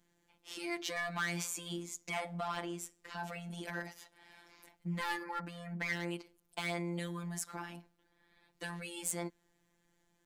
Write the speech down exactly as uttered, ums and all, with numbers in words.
Here Jeremiah sees dead bodies covering the earth. None were being buried, and no one was crying. The reason